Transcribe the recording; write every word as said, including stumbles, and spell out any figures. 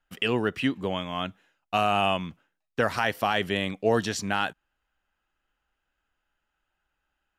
ill repute going on. Um, they're high-fiving or just not